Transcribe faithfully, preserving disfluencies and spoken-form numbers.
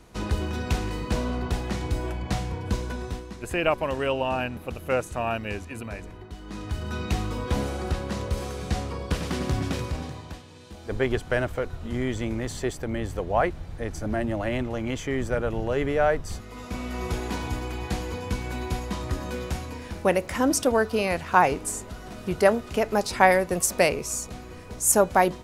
To see it up on a real line for the first time is, is amazing. The biggest benefit using this system is the weight. It's the manual handling issues that it alleviates. When it comes to working at heights, you don't get much higher than space. So by